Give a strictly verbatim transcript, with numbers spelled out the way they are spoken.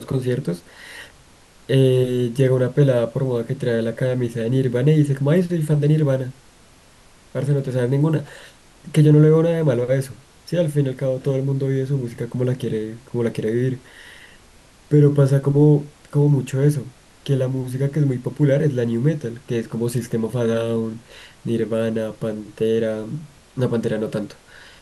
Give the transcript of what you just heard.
conciertos, eh, llega una pelada por moda que trae la camisa de Nirvana y dice como, ay, soy fan de Nirvana. Parce, no te sabes ninguna. Que yo no le veo nada de malo a eso. Sí, al fin y al cabo todo el mundo vive su música como la quiere, como la quiere vivir. Pero pasa como, como mucho eso, que la música que es muy popular es la new metal, que es como System of a Down, Nirvana, Pantera, no, Pantera no tanto.